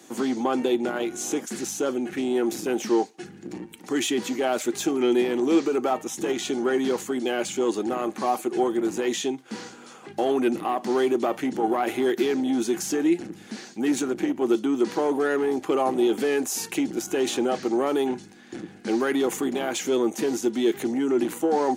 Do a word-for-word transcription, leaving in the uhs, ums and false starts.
every Monday night, six to seven p.m. Central. Appreciate you guys for tuning in. A little bit about the station. Radio Free Nashville is a nonprofit organization owned and operated by people right here in Music City. And these are the people that do the programming, put on the events, keep the station up and running. And Radio Free Nashville intends to be a community forum